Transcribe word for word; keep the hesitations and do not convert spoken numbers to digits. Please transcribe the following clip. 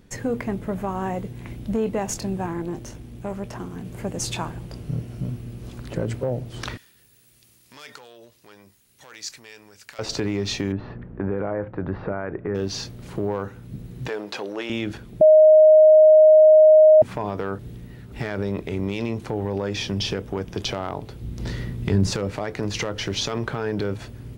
Who can provide the best environment over time for this child? Mm-hmm. Judge Bowles. My goal when parties come in with custody issues that I have to decide is for them to leave father having a meaningful relationship with the child. And so if I can structure some kind of